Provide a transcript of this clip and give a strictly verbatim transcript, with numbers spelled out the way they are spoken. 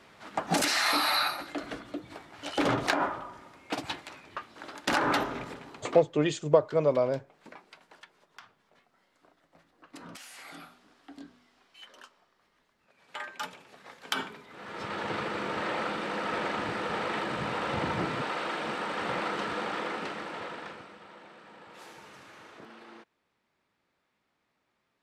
Os pontos turísticos bacanas lá, né?